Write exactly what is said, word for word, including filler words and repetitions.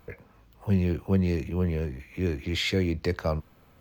when you when you when you, you, you show your dick on